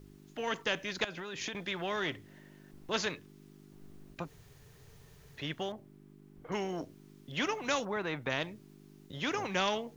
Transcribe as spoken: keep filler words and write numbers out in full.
forth that these guys really shouldn't be worried. Listen, but people who you don't know where they've been, you don't know